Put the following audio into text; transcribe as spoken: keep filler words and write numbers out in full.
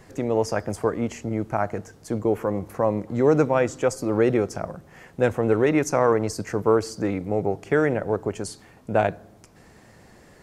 fifty milliseconds for each new packet to go from, from your device just to the radio tower. Then from the radio tower, it needs to traverse the mobile carrier network, which is that